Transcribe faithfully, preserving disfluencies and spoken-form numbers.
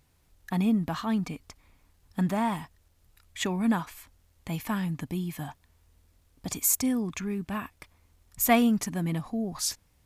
an inn behind it, and there, sure enough, they found the beaver. But it still drew back, saying to them in a hoarse,